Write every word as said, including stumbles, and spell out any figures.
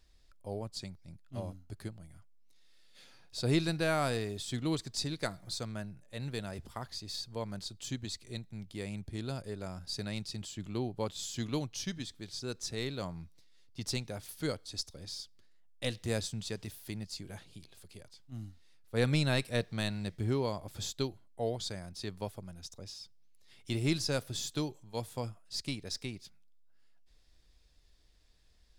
overtænkning og mm. bekymringer. Så hele den der øh, psykologiske tilgang, som man anvender i praksis, hvor man så typisk enten giver en piller, eller sender en til en psykolog, hvor psykologen typisk vil sidde og tale om de ting, der er ført til stress. Alt det her, synes jeg definitivt er helt forkert. Mm. For jeg mener ikke, at man behøver at forstå årsagerne til, hvorfor man er stress. I det hele taget at forstå, hvorfor sket er sket.